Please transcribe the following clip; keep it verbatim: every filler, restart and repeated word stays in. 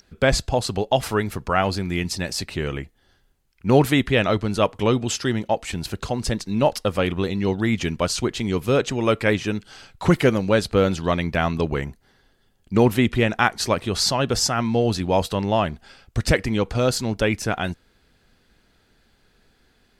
the best possible offering for browsing the internet securely. NordVPN opens up global streaming options for content not available in your region by switching your virtual location quicker than Wes Burns running down the wing. NordVPN acts like your cyber Sam Morsey whilst online, protecting your personal data and